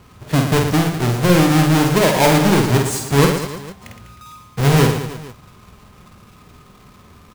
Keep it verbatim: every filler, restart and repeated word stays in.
two fifty is very easy as well. All we do is hit split